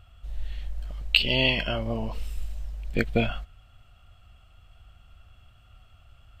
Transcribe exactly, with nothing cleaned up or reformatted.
Okay, I will pick the